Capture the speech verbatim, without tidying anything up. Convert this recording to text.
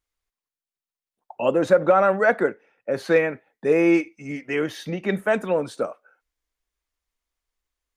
Others have gone on record as saying they they were sneaking fentanyl and stuff.